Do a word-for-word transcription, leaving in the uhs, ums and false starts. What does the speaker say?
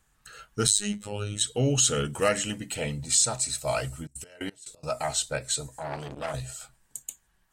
The Sepoys also gradually became dissatisfied with various other aspects of army life.